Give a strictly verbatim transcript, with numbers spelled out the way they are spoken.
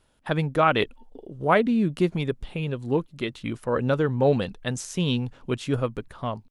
Having got it, why do you give me the pain of looking at you for another moment and seeing what you have become?